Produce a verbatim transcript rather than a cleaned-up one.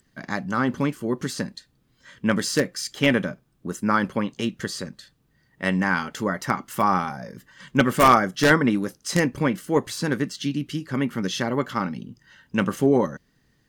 at nine point four percent. Number six, Canada, with nine point eight percent. And now to our top five. Number five, Germany, with ten point four percent of its G D P coming from the shadow economy. Number four,